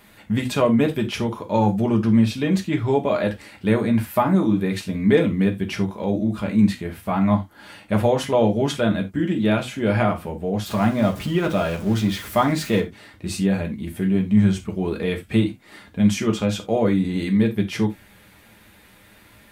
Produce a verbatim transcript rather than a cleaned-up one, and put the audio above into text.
Viktor Medvedchuk og Volodymyr Zelensky håber at lave en fangeudveksling mellem Medvedchuk og ukrainske fanger. Jeg foreslår Rusland at bytte jeres fyr her for vores drenge og piger, der er i russisk fangenskab, det siger han ifølge nyhedsbureauet A F P. Den syvogtres-årige Medvedchuk